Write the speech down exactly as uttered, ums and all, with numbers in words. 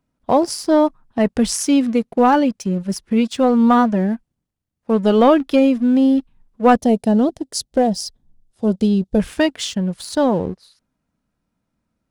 Also, I perceive the quality of a spiritual mother, for the Lord gave me what I cannot express for the perfection of souls.